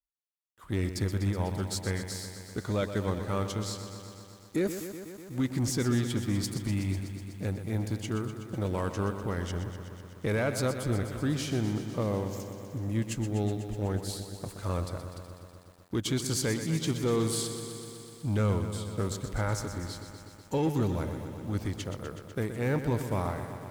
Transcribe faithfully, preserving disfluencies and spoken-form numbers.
Creativity, altered states, the collective unconscious. If we consider each of these to be an integer in a larger equation, it adds up to an accretion of mutual points of contact, which is to say each of those nodes, those capacities, overlay with each other. They amplify